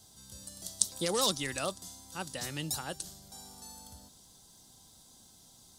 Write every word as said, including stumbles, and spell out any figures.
Yeah, we're all geared up. I have diamond hat.